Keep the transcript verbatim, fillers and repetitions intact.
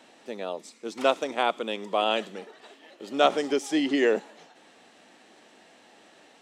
anything else. There's nothing happening behind me. There's nothing to see here.